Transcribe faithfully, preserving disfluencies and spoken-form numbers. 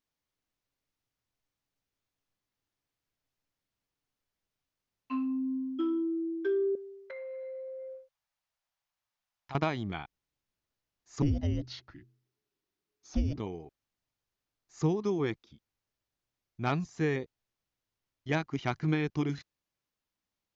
ただいま。騒動地区。騒動。騒動駅。南西。約ひゃくメートル。